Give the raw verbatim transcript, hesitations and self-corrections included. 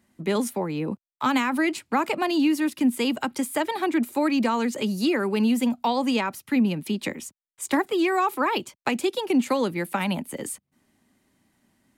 Bills for you. On average, Rocket Money users can save up to seven hundred forty dollars a year when using all the app's premium features. Start the year off right by taking control of your finances.